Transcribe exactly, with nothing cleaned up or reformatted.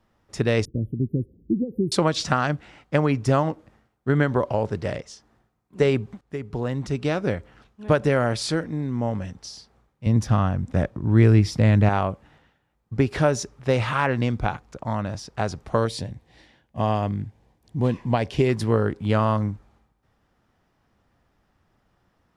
today special because we go through so much time and we don't remember all the days. They they blend together. Right. But there are certain moments in time that really stand out because they had an impact on us as a person. Um, when my kids were young,